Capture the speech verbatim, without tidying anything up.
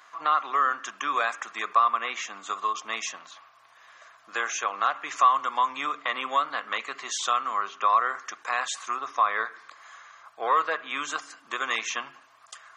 not learn to do after the abominations of those nations. There shall not be found among you anyone that maketh his son or his daughter to pass through the fire, or that useth divination,